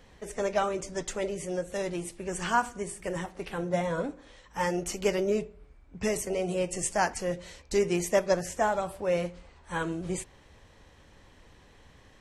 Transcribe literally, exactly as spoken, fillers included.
It's going to go into the twenties and the thirties because half of this is going to have to come down, and to get a new person in here to start to do this, they've got to start off where um, this